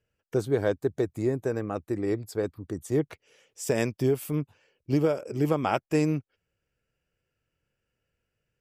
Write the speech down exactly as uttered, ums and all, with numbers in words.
dass wir heute bei dir in deinem Atelier im zweiten Bezirk sein dürfen. Lieber, lieber Martin,